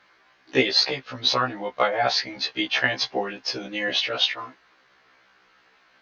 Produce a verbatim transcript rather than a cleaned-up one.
They escape from Zarniwoop by asking to be transported to the nearest restaurant.